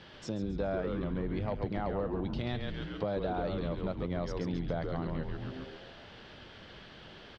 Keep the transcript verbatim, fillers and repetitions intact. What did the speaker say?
and uh, you know, maybe helping out wherever we can, but uh, you know, if nothing else, getting you back on here.